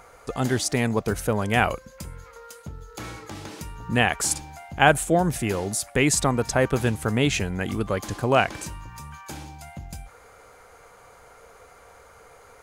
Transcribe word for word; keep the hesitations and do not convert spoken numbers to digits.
to understand what they're filling out. Next, add form fields based on the type of information that you would like to collect.